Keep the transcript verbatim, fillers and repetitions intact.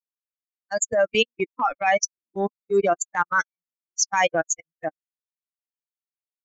A serving with hot rice will move through your stomach and satisfy your center.